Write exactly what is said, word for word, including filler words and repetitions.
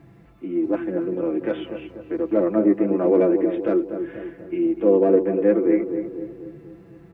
y bajen el número de casos. Pero claro, nadie tiene una bola de cristal y todo va a depender de